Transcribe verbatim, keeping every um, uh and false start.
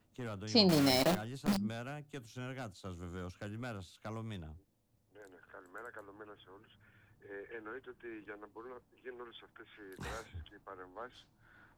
Κύριε Αντωνίου, καλή σας μέρα και τους συνεργάτες σας βεβαίως. Καλημέρα σας, καλό μήνα. Ναι, ναι, καλημέρα, καλό μήνα σε όλους. Ε, εννοείται ότι για να μπορούν να γίνουν όλες αυτές οι δράσεις και οι παρεμβάσεις